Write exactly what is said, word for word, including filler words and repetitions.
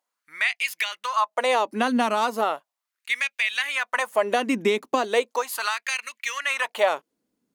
ਮੈਂ ਇਸ ਗੱਲ ਤੋਂ ਆਪਣੇ ਆਪ ਨਾਲ ਨਾਰਾਜ਼ ਹਾਂ ਕਿ ਮੈਂ ਪਹਿਲਾਂ ਹੀ ਆਪਣੇ ਫੰਡਾਂ ਦੀ ਦੇਖਭਾਲ ਲਈ ਕੋਈ ਸਲਾਹਕਾਰ ਨੂੰ ਕਿਉਂ ਨਹੀਂ ਰੱਖਿਆ।